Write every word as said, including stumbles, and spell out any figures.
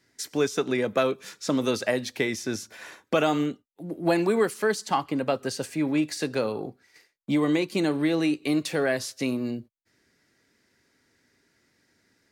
explicitly about some of those edge cases. But um, when we were first talking about this a few weeks ago, you were making a really interesting